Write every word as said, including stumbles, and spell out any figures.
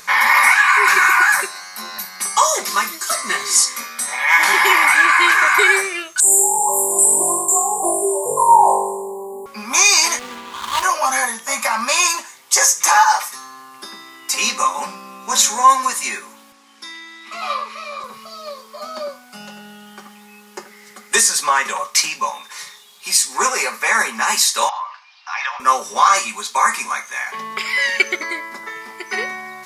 Oh, my goodness! Mean? I don't want her to think I'm mean, just tough. T-Bone, what's wrong with you? This is my dog, T-Bone. He's really a very nice dog. I don't know why he was barking like that.